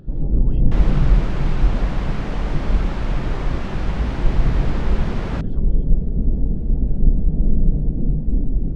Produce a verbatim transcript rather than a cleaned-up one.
lui